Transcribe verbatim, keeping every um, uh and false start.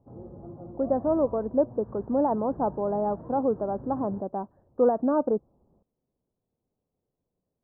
Kuidas olukord lõplikult mõlema osapoole jaoks rahuldavalt lahendada, tuleb naabrid